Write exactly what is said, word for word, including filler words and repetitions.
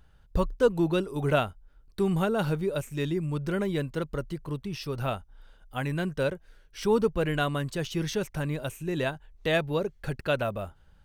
फक्त गुगल उघडा, तुम्हाला हवी असलेली मुद्रणयंत्र प्रतिकृती शोधा आणि नंतर शोध परिणामांच्या शीर्षस्थानी असलेल्या टॅबवर खटका दाबा.